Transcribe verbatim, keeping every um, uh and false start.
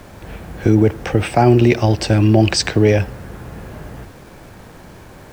who would profoundly alter Monk's career.